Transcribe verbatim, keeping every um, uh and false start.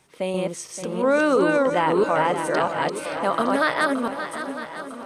things through that part. Now, I'm not, I'm